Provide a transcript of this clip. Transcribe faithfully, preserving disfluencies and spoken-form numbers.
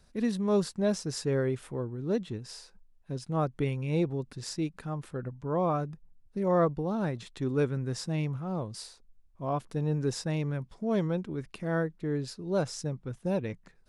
It is most necessary for religious, as not being able to seek comfort abroad, they are obliged to live in the same house, often in the same employment with characters less sympathetic